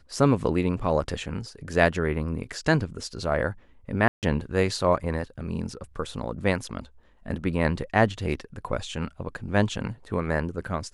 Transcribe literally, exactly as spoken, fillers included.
Some of the leading politicians, exaggerating the extent of this desire, imagined they saw in it a means of personal advancement, and began to agitate the question of a convention to amend the Constitution.